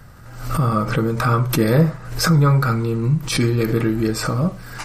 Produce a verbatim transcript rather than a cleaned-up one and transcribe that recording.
어, 그러면 다 함께 성령 강림 주일 예배를 위해서